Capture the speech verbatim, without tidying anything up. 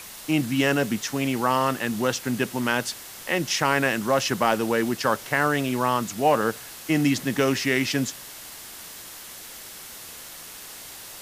in Vienna between Iran and Western diplomats, and China and Russia, by the way, which are carrying Iran's water in these negotiations.